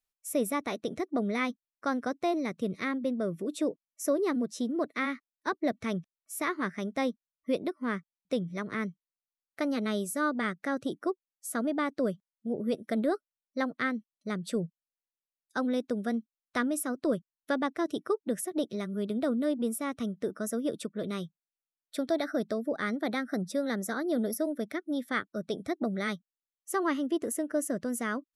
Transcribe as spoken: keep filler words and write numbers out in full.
xảy ra tại Tỉnh Thất Bồng Lai, còn có tên là Thiền Am bên bờ vũ trụ, số nhà một chín một A, ấp Lập Thành, xã Hòa Khánh Tây, huyện Đức Hòa, tỉnh Long An. Căn nhà này do bà Cao Thị Cúc, sáu mươi ba tuổi, ngụ huyện Cần Đước, Long An, làm chủ. Ông Lê Tùng Vân, tám mươi sáu tuổi, và bà Cao Thị Cúc được xác định là người đứng đầu nơi biến ra thành tự có dấu hiệu trục lợi này. Chúng tôi đã khởi tố vụ án và đang khẩn trương làm rõ nhiều nội dung với các nghi phạm ở Tỉnh Thất Bồng Lai. Do ngoài hành vi tự xưng cơ sở tôn giáo,